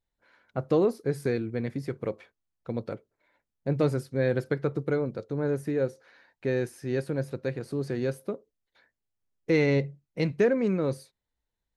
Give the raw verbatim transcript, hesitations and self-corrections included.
A todos es el beneficio propio, como tal. Entonces, eh, respecto a tu pregunta, tú me decías que si es una estrategia sucia y esto, eh, en términos